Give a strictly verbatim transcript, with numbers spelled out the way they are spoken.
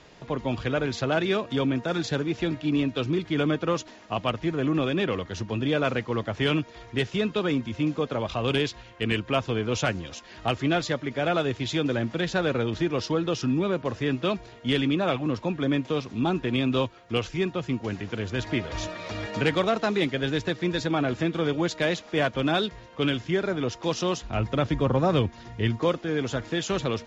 por congelar el salario y aumentar el servicio en quinientos mil kilómetros a partir del uno de enero, lo que supondría la recolocación de ciento veinticinco trabajadores en el plazo de dos años. Al final se aplicará la decisión de la empresa de reducir los sueldos un nueve por ciento y eliminar algunos complementos, manteniendo los ciento cincuenta y tres despidos. Recordar también que desde este fin de semana el centro de Huesca es peatonal con el cierre de los cosos al tráfico rodado. El corte de los accesos a los